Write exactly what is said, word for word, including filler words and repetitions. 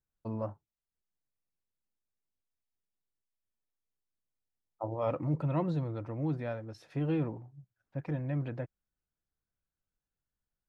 الله. هو ممكن رمز من الرموز يعني، بس في غيره. فاكر النمر ده.